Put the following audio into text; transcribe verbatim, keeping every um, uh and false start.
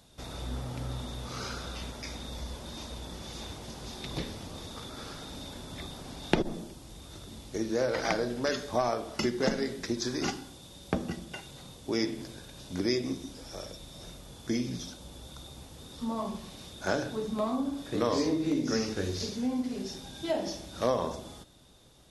Is there arrangement for preparing khichdi with green uh, peas? Mung. Huh? With mung? No. Green peas. Green peas. Green peas. Yes. Oh.